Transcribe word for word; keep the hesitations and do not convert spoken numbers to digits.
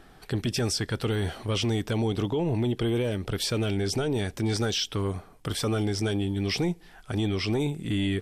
компетенции, которые важны и тому, и другому. Мы не проверяем профессиональные знания. Это не значит, что профессиональные знания не нужны. Они нужны, и